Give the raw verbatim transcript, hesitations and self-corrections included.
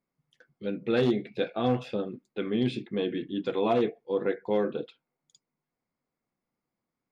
When playing the anthem, the music may be either live or recorded.